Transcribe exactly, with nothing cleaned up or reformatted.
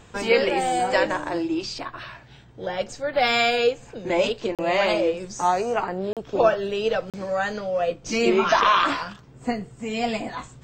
Dear Lisa, Alicia. Legs for days, making waves. آقای ایرانی که پلیدم runway diva. Sincerely,